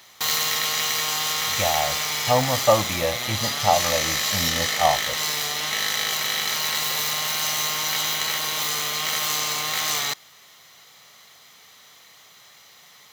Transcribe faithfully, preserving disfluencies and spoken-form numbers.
Guys, homophobia isn't tolerated in this office.